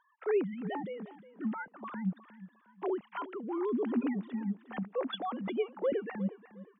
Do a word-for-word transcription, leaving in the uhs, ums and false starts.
Crazy, that is, remarked the wise one. Always felt the world was against him, and folks wanted to get quit of him.